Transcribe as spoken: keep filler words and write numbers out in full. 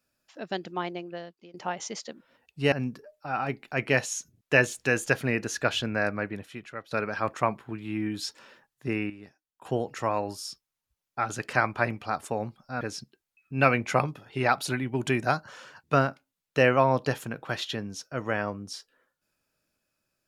of undermining the, the entire system. Yeah, and I, I guess there's there's definitely a discussion there, maybe in a future episode, about how Trump will use the court trials as a campaign platform. Because knowing Trump, he absolutely will do that. But there are definite questions around